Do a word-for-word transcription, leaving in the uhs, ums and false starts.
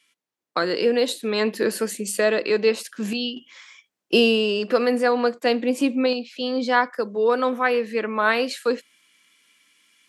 Olha, eu neste momento, eu sou sincera, eu desde que vi, e pelo menos é uma que tem princípio, meio e fim, já acabou, não vai haver mais, foi